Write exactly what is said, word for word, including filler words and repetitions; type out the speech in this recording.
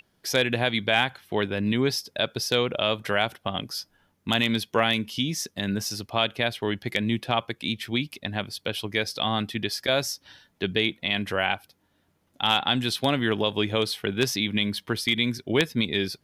Excited to have you back for the newest episode of Draft Punks. My name is Brian Keese, and this is a podcast where we pick a new topic each week and have a special guest on to discuss, debate, and draft. Uh, I'm just one of your lovely hosts for this evening's proceedings. With me is